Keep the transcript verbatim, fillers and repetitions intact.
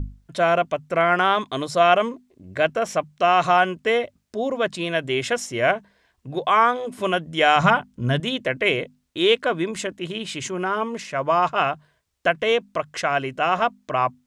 समाचारपत्राणाम् अनुसारं गतसप्ताहान्ते पूर्वचीनदेशस्य गुआङ्गफुनद्याः नदीतटे एकविंशतिः शिशूनां शवाः तटे प्रक्षालिताः प्राप्ताः।